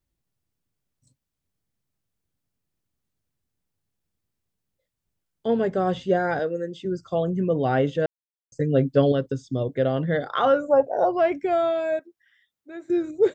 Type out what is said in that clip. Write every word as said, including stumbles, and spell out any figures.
Oh my gosh, yeah. And then she was calling him Elijah, saying like, "Don't let the smoke get on her." I was like, "Oh my God, this is."